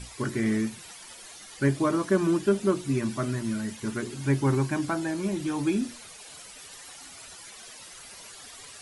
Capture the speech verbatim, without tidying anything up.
porque recuerdo que muchos los vi en pandemia. De hecho, Re- recuerdo que en pandemia yo vi